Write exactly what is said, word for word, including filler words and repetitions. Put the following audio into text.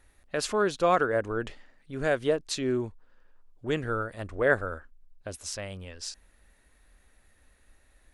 As for his daughter, Edward, you have yet to win her and wear her, as the saying is.